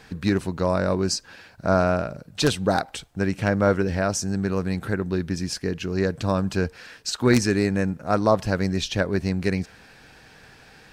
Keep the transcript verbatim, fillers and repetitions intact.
Beautiful guy. I was uh, just rapt that he came over to the house in the middle of an incredibly busy schedule. He had time to squeeze it in, and I loved having this chat with him, getting